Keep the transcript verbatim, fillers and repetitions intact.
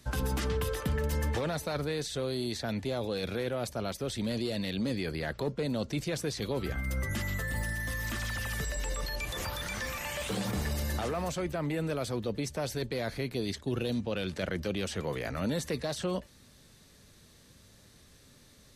Buenas tardes, soy Santiago Herrero, hasta las dos y media en el Mediodía COPE, Noticias de Segovia. Hablamos hoy también de las autopistas de peaje que discurren por el territorio segoviano. En este caso,